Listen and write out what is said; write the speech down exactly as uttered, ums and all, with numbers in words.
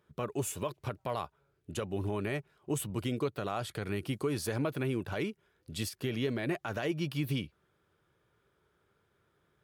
پر اس وقت پھٹ پڑا جب انہوں نے اس بکنگ کو تلاش کرنے کی کوئی زحمت نہیں اٹھائی جس کے لیے میں نے ادائیگی کی تھی۔